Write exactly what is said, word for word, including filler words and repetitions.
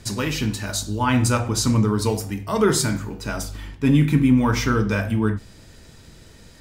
isolation test lines up with some of the results of the other central test, then you can be more assured that you were